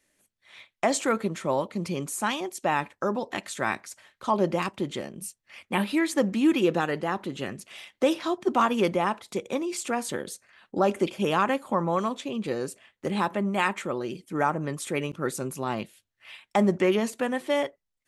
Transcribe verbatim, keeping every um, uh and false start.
Estro Control contains science-backed herbal extracts called adaptogens. Now, here's the beauty about adaptogens. They help the body adapt to any stressors, like the chaotic hormonal changes that happen naturally throughout a menstruating person's life. And the biggest benefit?